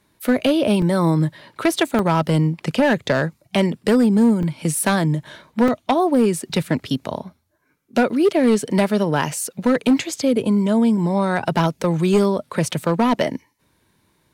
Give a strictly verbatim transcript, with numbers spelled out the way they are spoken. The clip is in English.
For A A. Milne, Christopher Robin, the character, and Billy Moon, his son, were always different people. But readers, nevertheless, were interested in knowing more about the real Christopher Robin.